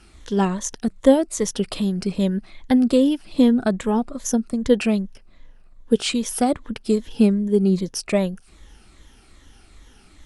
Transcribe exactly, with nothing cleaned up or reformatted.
At last a third sister came to him and gave him a drop of something to drink, which she said would give him the needed strength.